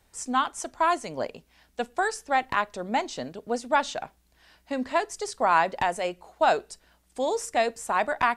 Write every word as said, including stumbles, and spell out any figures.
Not surprisingly, the first threat actor mentioned was Russia, whom Coates described as a, quote, full-scope cyber